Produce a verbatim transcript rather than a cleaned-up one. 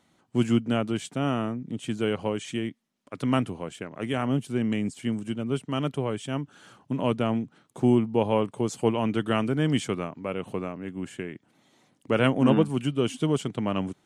وجود نداشتن، این چیزای حاشیه، حتی من تو حاشیه‌ام، اگه همه اون چیزای مینستریم وجود نداشت، من تو حاشیه‌ام اون آدم کول باحال کسخل آندرگراند نمیشدم برای خودم یه گوشه‌ای. برای هم اونا باید وجود داشته باشن تا منم